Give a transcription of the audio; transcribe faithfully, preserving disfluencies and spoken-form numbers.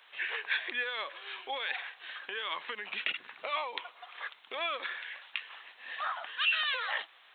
Yeah, what? Yeah, I'm finna get. Oh! Ugh!